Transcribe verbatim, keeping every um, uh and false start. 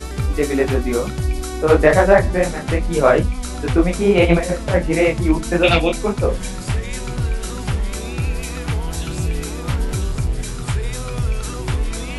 টেবিলে যদিও। তো দেখা যাক যে ম্যাচে কি হয়। তো তুমি কি এই ম্যাচটা ঘিরে কি উত্তেজনা বোধ করছো?